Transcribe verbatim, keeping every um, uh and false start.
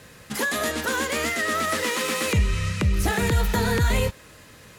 Come put it on me. Turn off the light.